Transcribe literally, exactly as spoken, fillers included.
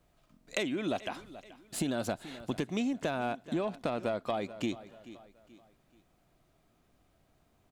Ei yllätä sinänsä, mutta mihin tämä johtaa tämä kaikki?